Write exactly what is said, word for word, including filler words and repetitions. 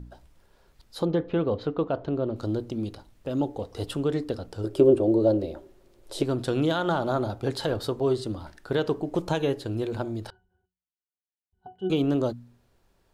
손댈 필요가 없을 것 같은 거는 건너뜁니다. 빼먹고 대충 그릴 때가 더 기분 좋은 것 같네요. 지금 정리 하나 안 하나 별 차이 없어 보이지만 그래도 꿋꿋하게 정리를 합니다. 앞쪽에 있는 건